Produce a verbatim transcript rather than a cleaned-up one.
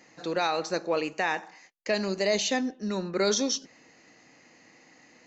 naturals de qualitat que nodreixen nombrosos